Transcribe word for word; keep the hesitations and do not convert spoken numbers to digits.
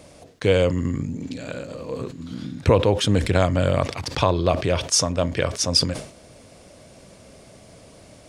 Och eh, pratar också mycket det här med att, att palla piazzan, den piazzan som är